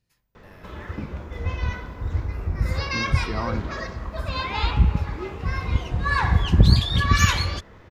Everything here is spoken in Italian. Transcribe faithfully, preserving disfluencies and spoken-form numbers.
Emozioni.